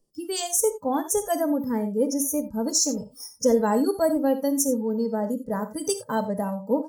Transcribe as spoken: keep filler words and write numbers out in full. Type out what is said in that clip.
कि वे ऐसे कौन से कदम उठाएंगे जिससे भविष्य में जलवायु परिवर्तन से होने वाली प्राकृतिक आपदाओं को